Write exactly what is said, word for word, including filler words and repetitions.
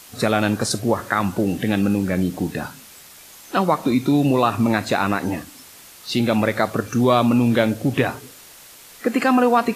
Jalanan ke sebuah kampung dengan menunggangi kuda. Nah, waktu itu Mullah mengajak anaknya, sehingga mereka berdua menunggang kuda. Ketika melewati